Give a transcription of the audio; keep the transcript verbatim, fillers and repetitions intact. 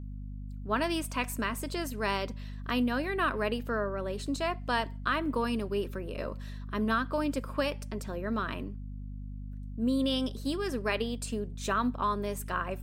One of these text messages read, "I know you're not ready for a relationship, but I'm going to wait for you. I'm not going to quit until you're mine." Meaning he was ready to jump on this guy